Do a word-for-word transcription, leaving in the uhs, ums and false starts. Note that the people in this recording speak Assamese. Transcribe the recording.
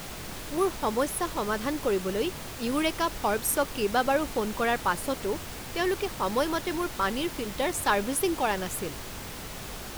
মোৰ সমস্যা সমাধান কৰিবলৈ ইউৰেকা ফৰ্বছক কেইবাবাৰো ফোন কৰাৰ পাছতো তেওঁলোকে সময়মতে মোৰ পানীৰ ফিল্টাৰ ছাৰ্ভিচিং কৰা নাছিল।